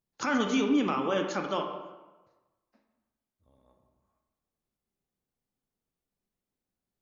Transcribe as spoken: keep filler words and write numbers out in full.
他手机有密码，我也看不到。